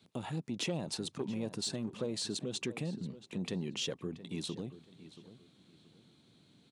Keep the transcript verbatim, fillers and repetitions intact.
A happy chance has put me at the same place as Mister Kenton, continued Shepard easily.